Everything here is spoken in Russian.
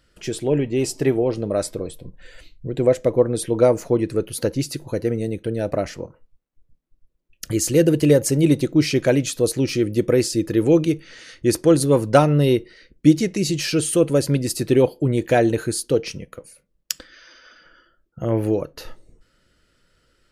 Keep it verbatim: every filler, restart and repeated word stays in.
число людей с тревожным расстройством. Вот и ваш покорный слуга входит в эту статистику, хотя меня никто не опрашивал. Исследователи оценили текущее количество случаев депрессии и тревоги, использовав данные пять тысяч шестьсот восемьдесят три уникальных источников. Вот.